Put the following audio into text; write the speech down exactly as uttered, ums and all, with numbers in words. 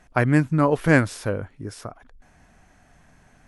"I meant no offense, sir," he sighed.